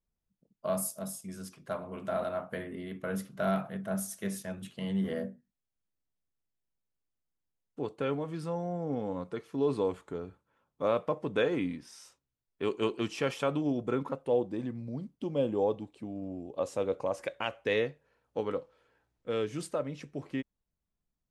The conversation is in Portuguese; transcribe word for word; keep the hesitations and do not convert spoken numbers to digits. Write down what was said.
As, as cinzas que estavam grudadas na pele dele, parece que tá, ele tá se esquecendo de quem ele é. Pô, tá aí uma visão até que filosófica. Ah, Papo dez, eu, eu, eu tinha achado o branco atual dele muito melhor do que o, a saga clássica, até, ou melhor, ah, justamente porque